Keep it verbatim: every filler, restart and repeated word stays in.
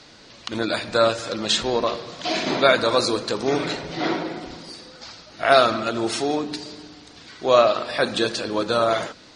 من الأحداث المشهورة بعد غزوة تبوك عام الوفود وحجة الوداع